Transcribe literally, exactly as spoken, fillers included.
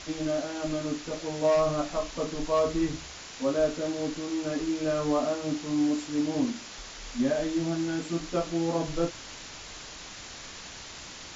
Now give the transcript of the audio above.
الذين آمنوا اتقوا الله حق تقاته ولا تموتن إلا وأنتم مسلمون. يا أيها الناس اتقوا ربكم